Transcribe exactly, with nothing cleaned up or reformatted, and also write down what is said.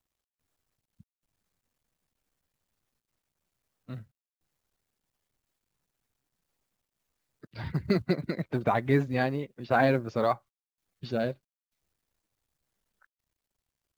إمم. أنت بتعجّزني يعني؟ مش عارف بصراحة، مش عارف.